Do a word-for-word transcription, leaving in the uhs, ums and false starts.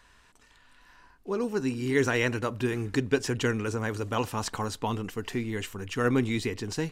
Well, over the years, I ended up doing good bits of journalism. I was a Belfast correspondent for two years for a German news agency.